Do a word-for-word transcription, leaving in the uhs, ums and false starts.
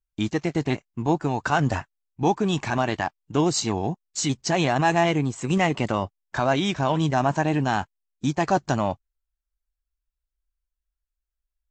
いてててて、僕を噛んだ。僕に噛まれた。どうしよう？ちっちゃいアマガエルに過ぎないけど、可愛い顔に騙されるな。痛かったの？